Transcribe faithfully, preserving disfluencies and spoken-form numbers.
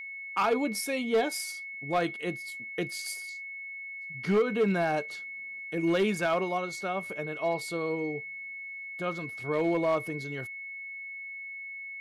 I would say yes. Like, it's it's good in that it lays out a lot of stuff, and it also doesn't throw a lot of things in your